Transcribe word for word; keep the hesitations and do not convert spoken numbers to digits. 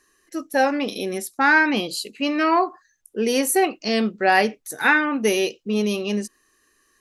to tell me in Spanish. If you know, listen and write down the meaning in